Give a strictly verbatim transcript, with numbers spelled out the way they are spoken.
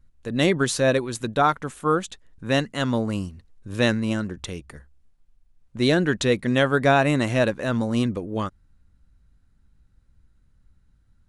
The neighbor said it was the doctor first, then Emmeline, then the undertaker. The undertaker never got in ahead of Emmeline but once.